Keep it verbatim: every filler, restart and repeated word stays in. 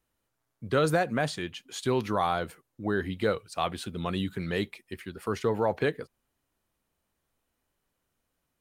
does that message still drive where he goes? Obviously, the money you can make if you're the first overall pick.